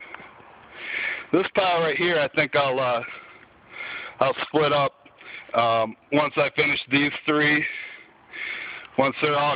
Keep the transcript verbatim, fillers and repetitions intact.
This pile right here, I think I'll uh, I'll split up um, once I finish these three. Once they're all